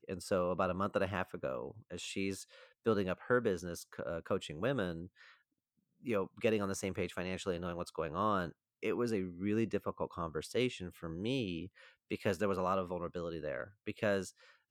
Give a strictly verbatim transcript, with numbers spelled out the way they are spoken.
And so about a month and a half ago, as she's building up her business, uh, coaching women, you know, getting on the same page financially and knowing what's going on, it was a really difficult conversation for me because there was a lot of vulnerability there. Because